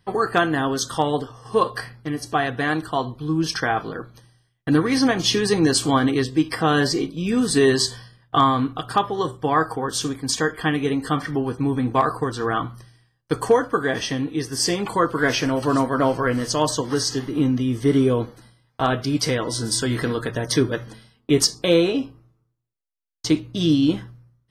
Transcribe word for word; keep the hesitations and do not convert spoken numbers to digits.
I work on now is called Hook, and it's by a band called Blues Traveler. And the reason I'm choosing this one is because it uses um, a couple of bar chords, so we can start kind of getting comfortable with moving bar chords around. The chord progression is the same chord progression over and over and over, and it's also listed in the video uh, details, and so you can look at that too. But it's A to E